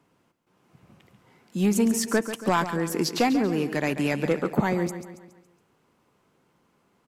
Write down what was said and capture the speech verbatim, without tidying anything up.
Using script blockers is generally a good idea, but it requires